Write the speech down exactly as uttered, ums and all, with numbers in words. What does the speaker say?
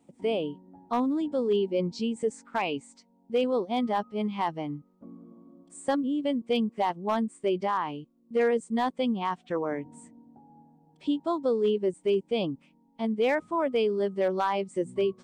If they only believe in Jesus Christ, they will end up in heaven. Some even think that once they die, there is nothing afterwards. People believe as they think, and therefore they live their lives as they